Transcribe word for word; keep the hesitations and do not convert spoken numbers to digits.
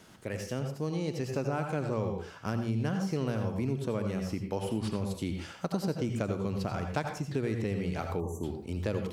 Kresťanstvo nie je cesta zákazov, ani násilného vynúcovania si poslušnosti, a to sa týka dokonca aj tak citlivej témy, ako sú interrupty.